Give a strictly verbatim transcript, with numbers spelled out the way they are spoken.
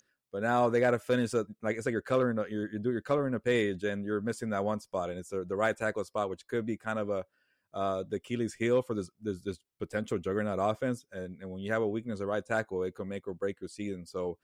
But now they got to finish a, like it's like you're coloring you're you're, you're coloring a page and you're missing that one spot, and it's the, the right tackle spot, which could be kind of a uh, the Achilles heel for this, this this potential juggernaut offense. And and when you have a weakness at right tackle, it could make or break your season. So